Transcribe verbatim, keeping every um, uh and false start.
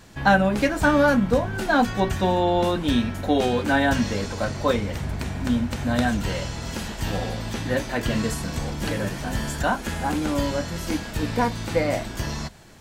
あの池田さんはどんなことにこう悩んでとか声に悩んでこう体験レッスンを受けられたんですか？あの私歌って